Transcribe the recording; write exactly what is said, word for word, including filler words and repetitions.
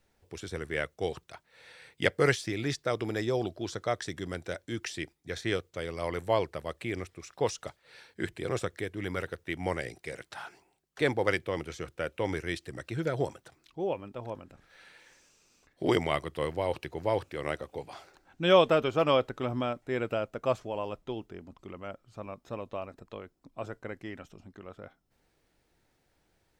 Se selviää kohta. Ja pörssiin listautuminen joulukuussa kaksikymmentäyksi ja sijoittajilla oli valtava kiinnostus, koska yhtiön osakkeet ylimerkattiin moneen kertaan. Kempoverin toimitusjohtaja Tomi Ristimäki, hyvää huomenta. Huomenta, huomenta. Huimaako toi vauhti, kun vauhti on aika kova? No joo, täytyy sanoa, että kyllähän me tiedetään, että kasvualalle tultiin, mutta kyllä me sanotaan, että toi asiakkaiden kiinnostus, niin kyllä se